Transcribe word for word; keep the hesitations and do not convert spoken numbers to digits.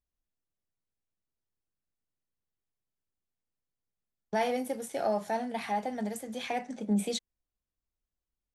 لا يا بنتي، بصي اه فعلا رحلات المدرسة دي حاجات ما تتنسيش.